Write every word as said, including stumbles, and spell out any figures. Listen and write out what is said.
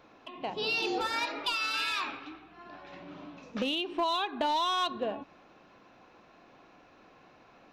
C for cat. D for dog.